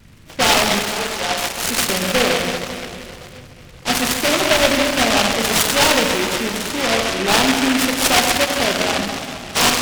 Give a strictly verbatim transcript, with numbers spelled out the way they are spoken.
Sustainability. A sustainability plan is a strategy to ensure long-term successful program